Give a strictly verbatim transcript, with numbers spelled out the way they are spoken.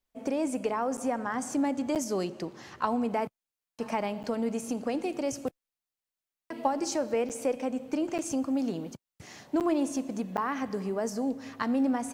treze graus e a máxima de dezoito. A umidade ficará em torno de cinquenta e três por cento. Pode chover cerca de trinta e cinco milímetros. No município de Barra do Rio Azul, a mínima